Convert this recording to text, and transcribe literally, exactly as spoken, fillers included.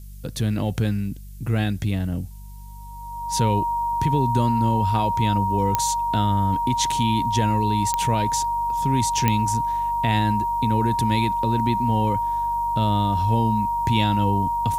to an open grand piano. So people don't know how piano works. Um, each key generally strikes three strings, and in order to make it a little bit more uh, home piano